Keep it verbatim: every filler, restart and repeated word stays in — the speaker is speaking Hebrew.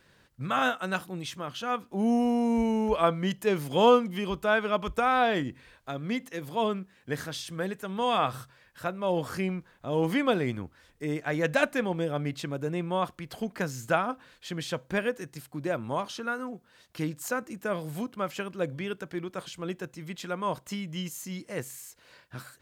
מה אנחנו נשמע עכשיו? או, עמית עברון, גבירותיי ורבותיי. עמית עברון לחשמל את המוח. אחד מהאורחים האהובים עלינו. הידעתם, אומר עמית, שמדעני מוח פיתחו כסדה שמשפרת את תפקודי המוח שלנו? כיצד התערבות מאפשרת להגביר את הפעילות החשמלית הטבעית של המוח, T D C S.